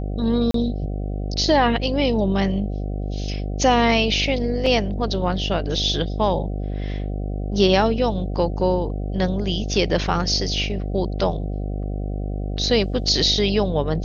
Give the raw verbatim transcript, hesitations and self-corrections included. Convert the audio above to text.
嗯，是啊，因为我们在训练或者玩耍的时候，也要用狗狗能理解的方式去互动，所以不只是用我们